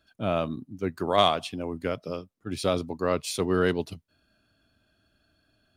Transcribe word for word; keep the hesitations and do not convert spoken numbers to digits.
um, the garage. You know, we've got a pretty sizable garage, so we were able to